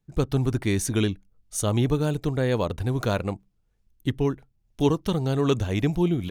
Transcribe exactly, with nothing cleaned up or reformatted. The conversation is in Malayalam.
കോവിഡ് പത്തൊൻപത് കേസുകളിൽ സമീപകാലത്തുണ്ടായ വർദ്ധനവ് കാരണം ഇപ്പോൾ പുറത്തിറങ്ങാനുള്ള ധൈര്യം പോലും ഇല്ല.